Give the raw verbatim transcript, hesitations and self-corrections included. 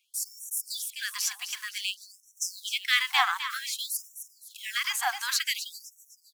പ്രദർശിപ്പിക്കുന്നതിലെ ഇന്ത്യക്കാരന്റെ ആത്മവിശ്വാസം വളരെ സന്തോഷകരം.